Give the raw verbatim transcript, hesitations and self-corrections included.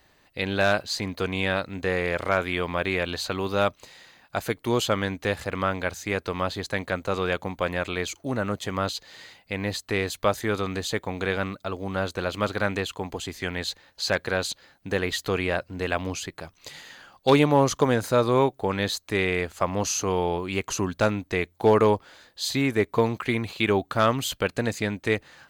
En la sintonía de Radio María les saluda afectuosamente Germán García Tomás y está encantado de acompañarles una noche más en este espacio donde se congregan algunas de las más grandes composiciones sacras de la historia de la música. Hoy hemos comenzado con este famoso y exultante coro See the Conquering Hero Comes, perteneciente